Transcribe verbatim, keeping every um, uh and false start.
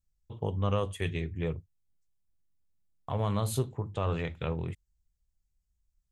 onlara atıyor diye biliyorum. Ama nasıl kurtaracaklar bu işi?